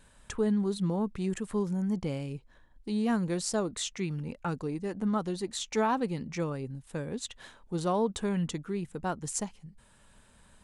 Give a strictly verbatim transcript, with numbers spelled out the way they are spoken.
Twin was more beautiful than the day, the younger so extremely ugly that the mother's extravagant joy in the first was all turned to grief about the second.